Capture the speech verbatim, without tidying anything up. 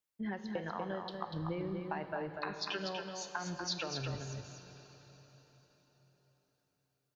has been honoured on the Moon by both astronauts and astronomers.